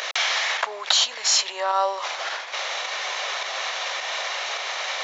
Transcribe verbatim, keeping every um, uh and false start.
паутина сериал